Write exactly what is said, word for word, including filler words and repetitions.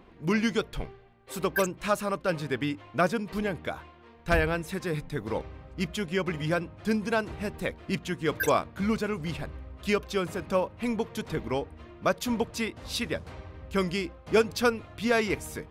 물류교통, 수도권 타 산업단지 대비 낮은 분양가, 다양한 세제 혜택으로 입주기업을 위한 든든한 혜택, 입주기업과 근로자를 위한 기업지원센터 행복주택으로 맞춤복지 실현. 경기 연천 비아이엑스